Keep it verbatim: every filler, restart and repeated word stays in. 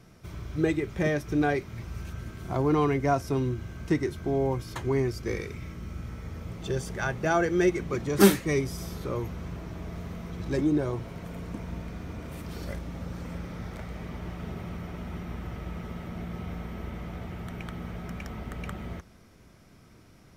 make it past tonight, I went on and got some tickets for Wednesday. Just, I doubt it make it, but just in case, so just let you know. Right.